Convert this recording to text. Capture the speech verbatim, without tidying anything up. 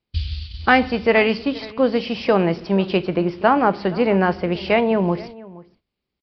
Антитеррористическую защищенность мечети Дагестана обсудили на совещании в Муфти.